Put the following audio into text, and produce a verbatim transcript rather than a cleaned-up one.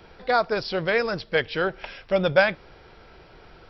Check out this surveillance picture from the bank.